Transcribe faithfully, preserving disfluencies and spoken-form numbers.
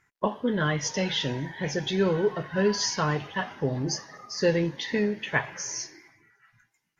Okwenai station has a dual opposed side platforms serving two tracks.